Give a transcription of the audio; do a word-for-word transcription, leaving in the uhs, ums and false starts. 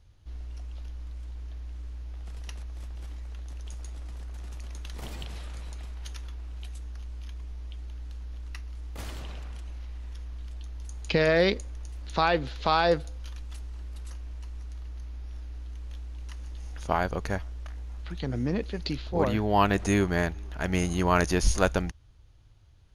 Okay, five, five. Five, okay. Freaking a minute fifty-four. What do you want to do, man? I mean, you want to just let them